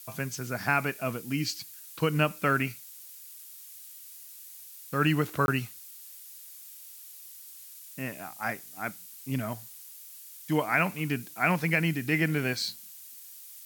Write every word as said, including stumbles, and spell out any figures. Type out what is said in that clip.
offense has a habit of at least putting up thirty. thirty with Purdy. And I, I, you know, do I don't need to, I don't think I need to dig into this.